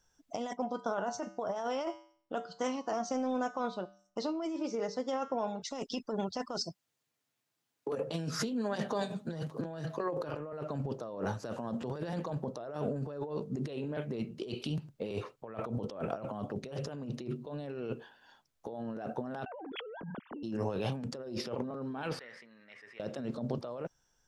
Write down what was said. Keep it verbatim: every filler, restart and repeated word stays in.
En la computadora se puede ver lo que ustedes están haciendo en una consola. Eso es muy difícil, eso lleva como muchos equipos y muchas cosas. Pues en sí no es, con, no, es, no es colocarlo a la computadora. O sea, cuando tú juegas en computadora un juego gamer de X es por la computadora. Ahora, cuando tú quieres transmitir con el con la con la y lo juegas en un televisor normal, o sea, sin necesidad de tener computadora,